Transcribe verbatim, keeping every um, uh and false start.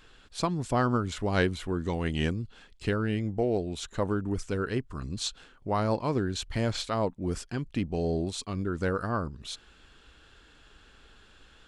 Some farmers' wives were going in, carrying bowls covered with their aprons, while others passed out with empty bowls under their arms.